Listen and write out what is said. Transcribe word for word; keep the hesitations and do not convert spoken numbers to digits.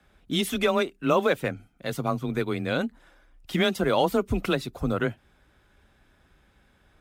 이수경의 러브 에프엠에서 방송되고 있는 김현철의 어설픈 클래식 코너를